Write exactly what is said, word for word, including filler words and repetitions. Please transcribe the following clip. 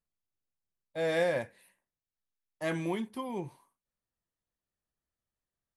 É, é muito.